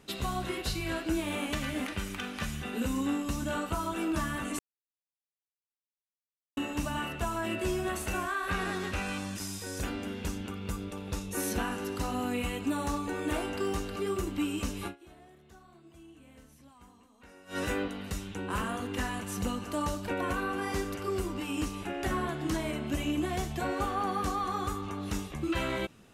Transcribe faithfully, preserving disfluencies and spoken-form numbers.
Powieci od niej ľudovoli mladý ľúbav, to je divná stvar. Svatko jednou neko kľúbi, jer to mi je zlo. Alkac botok pavet kúbi, tak me brine to.